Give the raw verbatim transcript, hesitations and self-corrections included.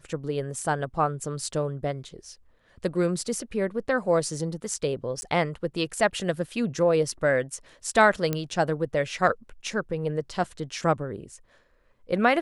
comfortably in the sun upon some stone benches. The grooms disappeared with their horses into the stables, and, with the exception of a few joyous birds, startling each other with their sharp chirping in the tufted shrubberies. It might